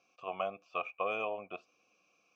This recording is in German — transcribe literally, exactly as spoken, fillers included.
Instrument zur Steuerung des